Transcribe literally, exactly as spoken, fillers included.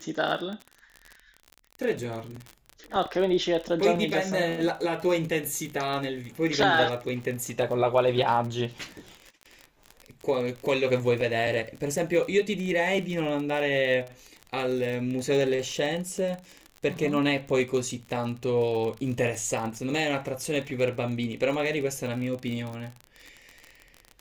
visitarla? Tre giorni. Ok, quindi dici che tre poi giorni dipende già la, la tua intensità nel, poi dipende cioè... dalla tua intensità con la quale viaggi, quello che vuoi vedere. Per esempio io ti direi di non andare al Museo delle Scienze perché uh-huh. non è poi così tanto interessante, secondo me è un'attrazione più per bambini, però magari questa è la mia opinione.